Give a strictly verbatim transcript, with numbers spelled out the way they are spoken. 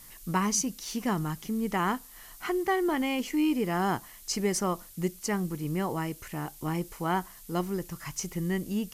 맛이 기가 막힙니다. 한 달 만에 휴일이라 집에서 늦장 부리며 와이프라, 와이프와 러브레터 같이 듣는 이